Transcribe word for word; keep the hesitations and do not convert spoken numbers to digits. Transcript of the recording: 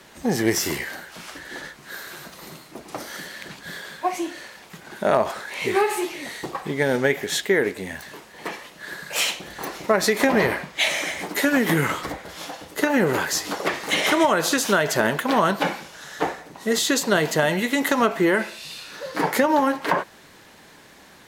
Let's with you. Roxy. Oh, you, Roxy. You're gonna make her scared again. Roxy, come here. Come here, girl. Come here, Roxy. Come on, it's just nighttime. Come on. It's just nighttime. You can come up here. Come on.